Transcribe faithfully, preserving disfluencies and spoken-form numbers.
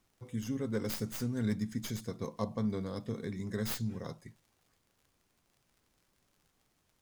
Dopo la chiusura della stazione l'edificio è stato abbandonato e gli ingressi murati.